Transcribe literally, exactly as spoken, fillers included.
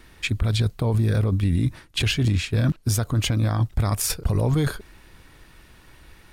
Ci pradziadowie robili, cieszyli się z zakończenia prac polowych.